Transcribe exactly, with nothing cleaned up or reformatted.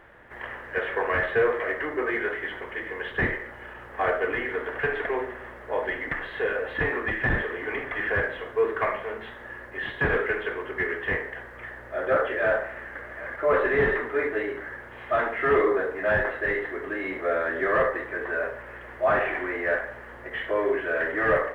As for myself, I do believe that he's completely mistaken. I believe that the principle of the uh, single defense, or the unique defense of both continents, is still a principle to be retained. Uh, Doctor, uh, of course, it is completely untrue that the United States would leave uh, Europe, because uh, why should we uh, expose uh, Europe